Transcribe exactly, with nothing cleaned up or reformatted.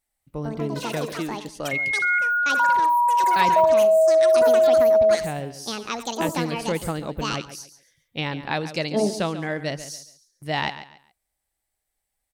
people and doing the show too, just like I, because I was getting so nervous storytelling open mics, and I was getting so nervous that